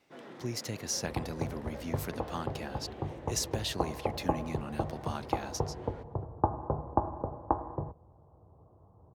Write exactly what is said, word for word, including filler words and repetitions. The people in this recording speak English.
Please take a second to leave a review for the podcast, especially if you're tuning in on Apple Podcasts.